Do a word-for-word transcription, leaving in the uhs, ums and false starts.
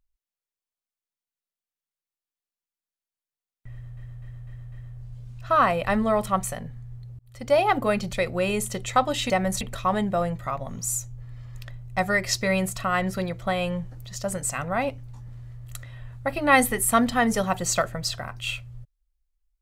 Hi, I'm Laurel Thompson. Today I'm going to demonstrate ways to troubleshoot and demonstrate common bowing problems. Ever experienced times when your playing just doesn't sound right? Recognize that sometimes you'll have to start from scratch.